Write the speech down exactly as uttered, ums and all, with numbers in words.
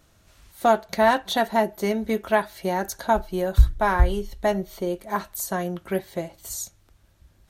Fodca, trefhedyn, bywgraffiad, cofiwch, baedd, benthyg, atsain, Griffiths.